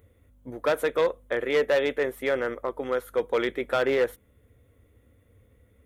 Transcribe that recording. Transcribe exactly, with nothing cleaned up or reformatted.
Bukatzeko, errieta egiten zion emakumezko politikari ezaguna.